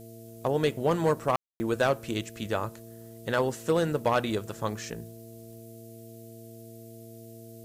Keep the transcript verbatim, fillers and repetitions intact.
I will make one more property without phpDoc, and I will fill in the body of the function.